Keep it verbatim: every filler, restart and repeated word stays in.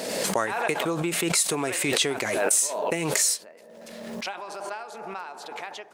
Fourth, it will be fixed to my future guides. Thanks. Travels a thousand miles to catch a